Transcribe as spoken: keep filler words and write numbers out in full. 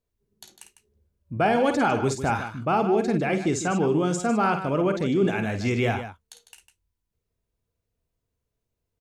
Bayan watan Agusta, babu watan da ake samun ruwan sama kamar watan Yuni a Najeriya.